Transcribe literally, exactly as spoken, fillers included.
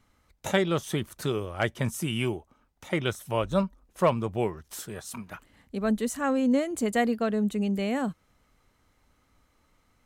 타일러 스위프트 I Can See You 테일러스 버전 From the Vault였습니다. 이번 주 사 위는 제자리 걸음 중인데요.